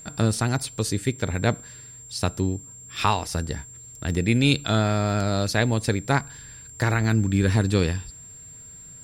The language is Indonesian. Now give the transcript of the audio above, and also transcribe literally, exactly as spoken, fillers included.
uh, sangat spesifik terhadap satu hal saja. Nah, jadi ini uh, saya mau cerita karangan Budi Raharjo ya.